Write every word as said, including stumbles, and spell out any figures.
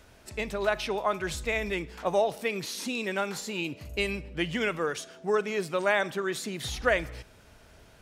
intellectual understanding of all things seen and unseen in the universe. Worthy is the Lamb to receive strength.